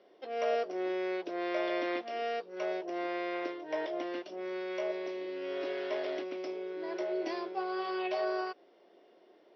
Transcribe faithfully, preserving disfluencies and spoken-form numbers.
ನನ್ನ ಬಾಳ